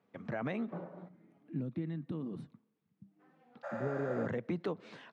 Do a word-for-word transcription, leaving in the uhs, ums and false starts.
Siempre amén. Lo tienen todos. Repito,